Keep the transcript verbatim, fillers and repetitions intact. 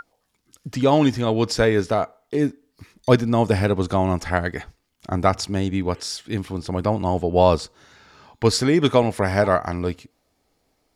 the only thing I would say is that it, I didn't know if the header was going on target. And that's maybe what's influenced him. I don't know if it was. But Saliba's going for a header and like